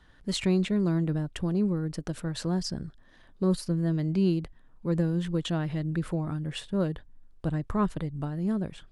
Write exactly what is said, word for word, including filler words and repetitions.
The stranger learned about twenty words at the first lesson. Most of them, indeed, were those which I had before understood, but I profited by the others.